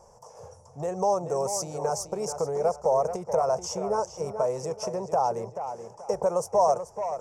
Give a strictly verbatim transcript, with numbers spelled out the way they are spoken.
Nel mondo si inaspriscono i rapporti tra la Cina e i paesi occidentali. E per lo sport